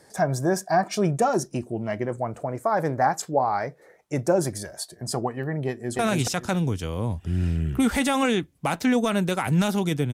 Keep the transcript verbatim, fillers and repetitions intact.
times this actually does equal negative one twenty-five, and that's why it does exist. And so what you're going to get is 회전하기 시작하는 거죠. 음. 그리고 회장을 맡으려고 하는 데가 안 나서게 되는